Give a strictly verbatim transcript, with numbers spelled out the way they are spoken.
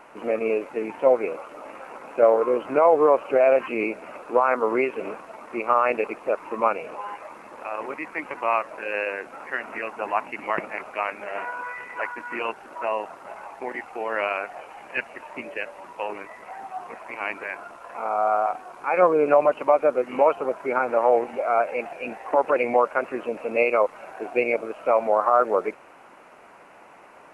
as many as the Soviets. So there's no real strategy, rhyme, or reason behind it except for money. Uh, what do you think about the current deals that Lockheed Martin has gotten, uh, like the deal to sell forty-four uh, F sixteen jets to Poland? What's behind that? Uh, I don't really know much about that, but most of what's behind the whole uh, in, incorporating more countries into NATO is being able to sell more hardware.